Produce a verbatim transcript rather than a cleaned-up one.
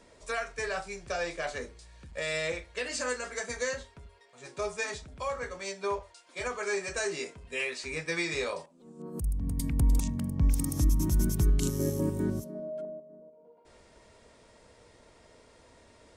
mostrarte la cinta de cassette. Eh, ¿Queréis saber la aplicación que es? Pues entonces os recomiendo que no perdáis detalle del siguiente vídeo.